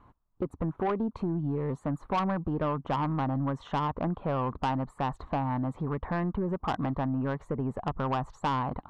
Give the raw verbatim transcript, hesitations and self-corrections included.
It's been forty-two years since former Beatle John Lennon was shot and killed by an obsessed fan as he returned to his apartment on New York City's Upper West Side